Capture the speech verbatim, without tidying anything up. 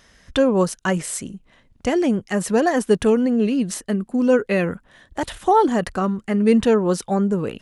The water was icy, telling, as well as the turning leaves and cooler air, that fall had come and winter was on the way.